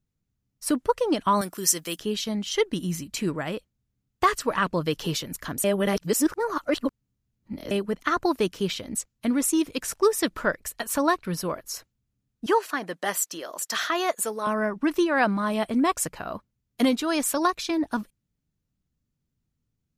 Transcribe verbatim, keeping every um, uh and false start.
So booking an all-inclusive vacation should be easy too, right? That's where Apple Vacations comes in. With Apple Vacations and receive exclusive perks at select resorts. You'll find the best deals to Hyatt, Zilara, Riviera Maya in Mexico and enjoy a selection of